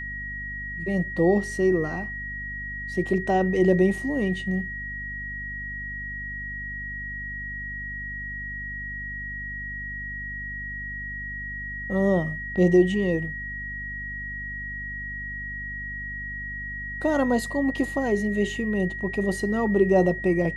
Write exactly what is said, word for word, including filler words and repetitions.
Inventor, sei lá. Sei que ele tá, ele é bem influente, né? Ah, perdeu dinheiro. Cara, mas como que faz investimento? Porque você não é obrigado a pegar